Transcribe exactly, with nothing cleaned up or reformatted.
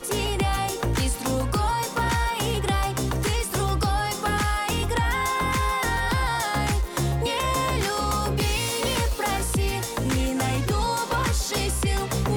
теряй, ты с другой поиграй, ты с другой поиграй. Не люби, не проси, не найду больше сил.